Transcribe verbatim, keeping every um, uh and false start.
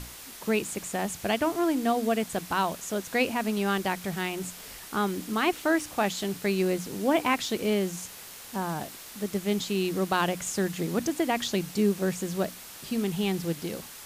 great success, but I don't really know what it's about. So it's great having you on, Doctor Hines. Um, my first question for you is, what actually is uh, the Da Vinci robotic surgery? What does it actually do versus what human hands would do?